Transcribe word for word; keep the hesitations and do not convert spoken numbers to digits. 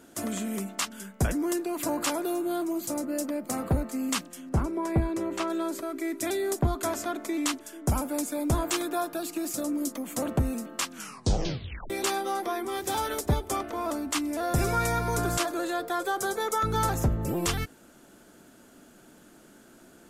Fugir, tá muito focado, vamos só beber pacote. Amanhã não fala, só que tenho pouca sorte. Pra vencer na vida, tens que ser muito forte. E leva, vai matar o teu papote. E amanhã muito cedo já estás a beber bangaço.